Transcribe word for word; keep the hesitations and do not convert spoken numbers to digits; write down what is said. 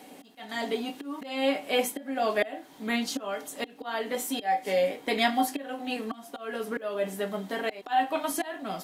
mi canal de YouTube de este blogger, Ben Shorts, el cual decía que teníamos que reunirnos todos los bloggers de Monterrey para conocernos.